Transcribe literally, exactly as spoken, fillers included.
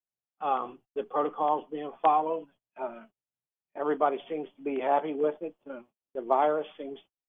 um, the protocols being followed. Uh, everybody seems to be happy with it. Uh, the virus seems